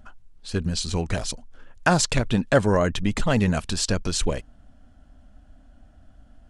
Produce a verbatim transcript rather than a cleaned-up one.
said Missus Oldcastle. "Ask Captain Everard to be kind enough to step this way."